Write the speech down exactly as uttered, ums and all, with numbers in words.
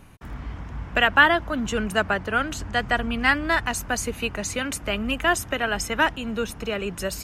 Prepara conjunts de patrons determinant-ne especificacions tècniques per a la seva industrialització.